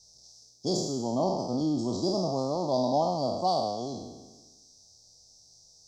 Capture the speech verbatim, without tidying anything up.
History will note that the news was given the world on the morning of Friday,